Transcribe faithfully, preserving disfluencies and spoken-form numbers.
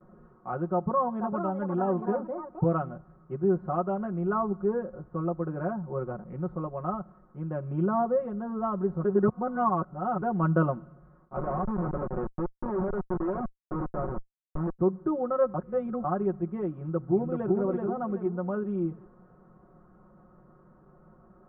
அதுக்கப்புறம் அவங்க என்ன பண்றாங்க, நிலாவுக்கு போறாங்க. இது சாதாரண நிலாவுக்கு சொல்லப்படுகிற ஒரு காரணம். என்ன சொல்ல போனா இந்த நிலாவே என்னதுதான் அப்படின்னு சொல்றது மண்டலம். அது ஆறு மண்டலம் தொட்டு உணர காரியத்துக்கு இந்த பூமியில இருக்கிற வரைக்கும் தான் நமக்கு இந்த மாதிரி